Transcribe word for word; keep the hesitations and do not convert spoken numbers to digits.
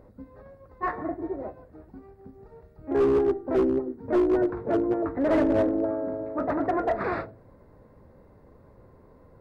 முட்டை முட்டை முட்டை